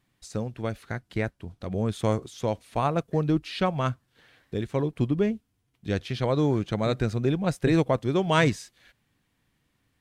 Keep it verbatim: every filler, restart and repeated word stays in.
tu vai ficar quieto, tá bom? Eu só, só fala quando eu te chamar. Daí ele falou, tudo bem. Já tinha chamado, chamado a atenção dele umas três ou quatro vezes ou mais.